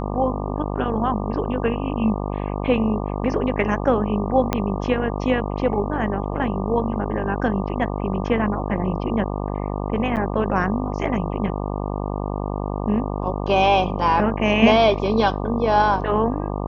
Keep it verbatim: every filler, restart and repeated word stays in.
vuông phức đâu, đúng không? Ví dụ như cái hình hình ví dụ như cái lá cờ hình vuông thì mình chia chia chia bốn ra là nó cũng là hình vuông, nhưng mà bây giờ lá cờ hình chữ nhật thì mình chia ra nó phải là hình chữ nhật. Thế nên là tôi đoán nó sẽ là hình chữ nhật. Ừ. Ok, là Ok, D chữ nhật đúng chưa? đúng.